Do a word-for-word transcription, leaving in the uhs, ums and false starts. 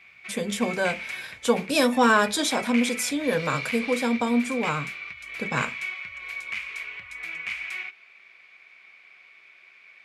全球的这种变化，至少他们是亲人嘛，可以互相帮助啊，对吧？